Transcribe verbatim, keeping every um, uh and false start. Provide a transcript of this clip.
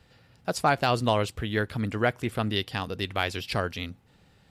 That's five thousand dollars per year coming directly from the account that the advisor is charging.